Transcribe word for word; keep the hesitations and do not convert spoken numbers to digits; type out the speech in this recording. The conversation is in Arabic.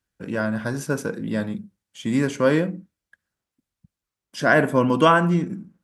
يعني حاسسها س- يعني شديدة شوية. مش عارف، هو الموضوع عندي